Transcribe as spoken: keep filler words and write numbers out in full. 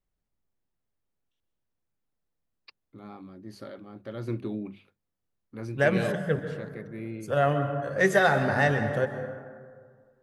لا، ما دي صعب. ما انت لازم تقول، لازم لا مش تجاوب، مش فاكر. فاكر دي. اسأل عن اسأل عن المعالم طيب.